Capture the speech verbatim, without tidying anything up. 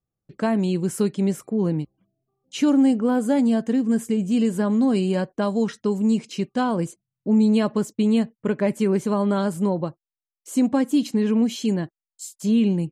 щеками и высокими скулами. Черные глаза неотрывно следили за мной, и от того, что в них читалось, у меня по спине прокатилась волна озноба. Симпатичный же мужчина, стильный,